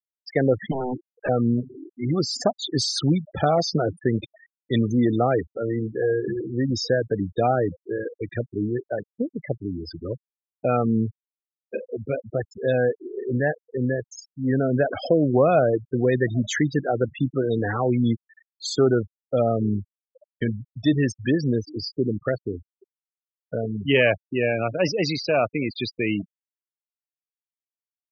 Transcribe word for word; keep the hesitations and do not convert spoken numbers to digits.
It's kind of, um, he was such a sweet person, I think, in real life. I mean, uh, really sad that he died uh, a couple of years, I think a couple of years ago. Um, but but uh, in that in that you know in that whole world, the way that he treated other people and how he sort of um, did his business is still impressive. Um, yeah, yeah. As, as you say, I think it's just the